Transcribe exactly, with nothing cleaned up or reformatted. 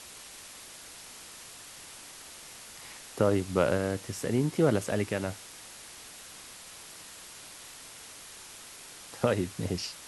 طيب آه، تسألي انتي ولا أسألك أنا؟ طيب ماشي.